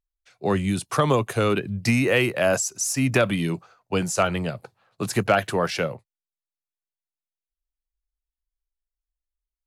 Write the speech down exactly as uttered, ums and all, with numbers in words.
or use promo code D A S C W when signing up. Let's get back to our show.